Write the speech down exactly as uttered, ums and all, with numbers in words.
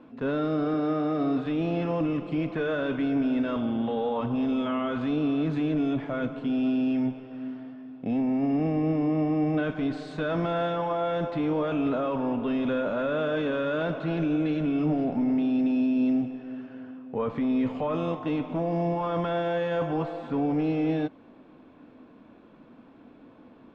تنزيل الكتاب من الله العزيز الحكيم إن في السماوات والأرض لآيات للمؤمنين وفي خلقكم وما يبث من